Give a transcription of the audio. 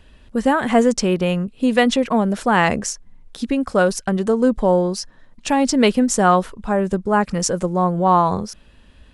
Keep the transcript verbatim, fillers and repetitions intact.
Without hesitating, he ventured on the flags, keeping close under the loopholes, trying to make himself part of the blackness of the long walls.